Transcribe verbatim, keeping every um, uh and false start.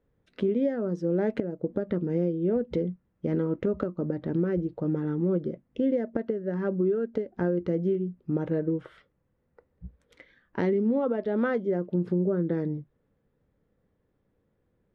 Fikiria wazo lake la kupata mayai yote yanayotoka kwa bata maji kwa mara moja ili apate dhahabu yote awe tajiri maradufu. Alimua bata maji na kumfungua ndani.